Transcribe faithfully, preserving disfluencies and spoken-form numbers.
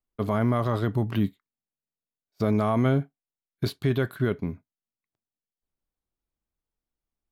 der Weimarer Republik. Sein Name ist Peter Kürten.